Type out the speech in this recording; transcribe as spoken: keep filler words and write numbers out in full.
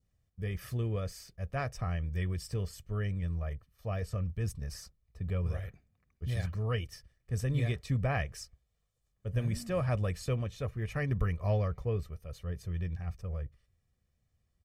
they flew us at that time, they would still spring and like fly us on business to go there, right. which yeah. is great because then you yeah. get two bags. But then we still had like so much stuff. We were trying to bring all our clothes with us, right? So we didn't have to like